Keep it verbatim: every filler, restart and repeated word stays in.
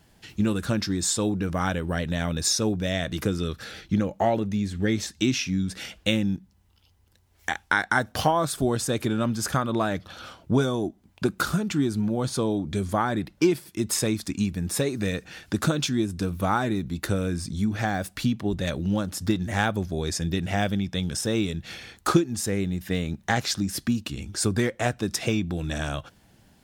You know, the country is so divided right now, and it's so bad because of, you know, all of these race issues. And I, I pause for a second and I'm just kind of like, well, the country is more so divided, if it's safe to even say that. The country is divided because you have people that once didn't have a voice and didn't have anything to say and couldn't say anything actually speaking. So they're at the table now.